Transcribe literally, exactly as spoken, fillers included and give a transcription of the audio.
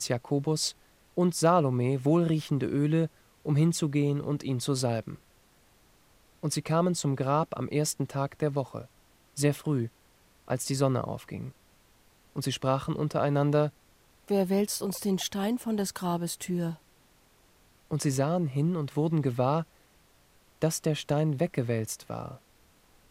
Jakobus und Salome wohlriechende Öle, um hinzugehen und ihn zu salben. Und sie kamen zum Grab am ersten Tag der Woche, sehr früh, als die Sonne aufging. Und sie sprachen untereinander: Wer wälzt uns den Stein von des Grabes Tür? Und sie sahen hin und wurden gewahr, dass der Stein weggewälzt war.